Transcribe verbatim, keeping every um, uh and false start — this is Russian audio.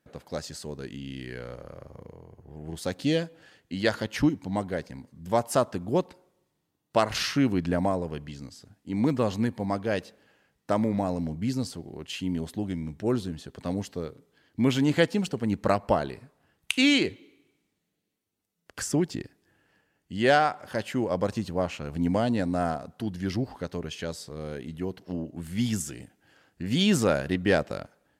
в классе сода и в Русаке, и я хочу помогать им. двадцатый год паршивый для малого бизнеса, и мы должны помогать тому малому бизнесу, чьими услугами мы пользуемся, потому что мы же не хотим, чтобы они пропали. И к сути, я хочу обратить ваше внимание на ту движуху, которая сейчас идет у Визы. Виза, ребята,